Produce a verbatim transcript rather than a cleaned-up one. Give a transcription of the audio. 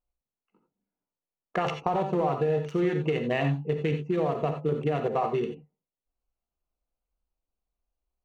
Gall paratoadau trwy'r gemau effeithio ar ddatblygiad y babi.